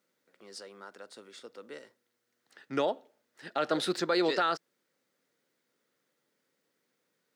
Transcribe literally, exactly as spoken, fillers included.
Mě zajímá teda, co vyšlo tobě. No, ale tam jsou třeba i otázky.